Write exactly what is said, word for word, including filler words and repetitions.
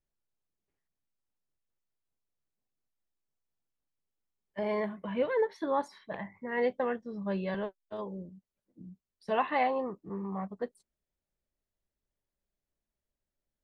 آه، هيبقى نفس الوصف، احنا عيلتنا برضه صغيرة، وبصراحة يعني ما اعتقدش.